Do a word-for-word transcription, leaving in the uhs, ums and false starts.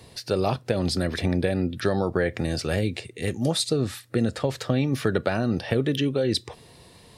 the lockdowns and everything, and then the drummer breaking his leg, it must have been a tough time for the band. How did you guys